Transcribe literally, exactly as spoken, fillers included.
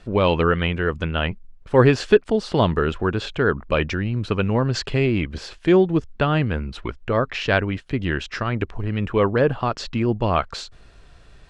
well the remainder of the night, for his fitful slumbers were disturbed by dreams of enormous caves filled with diamonds, with dark shadowy figures trying to put him into a red-hot steel box.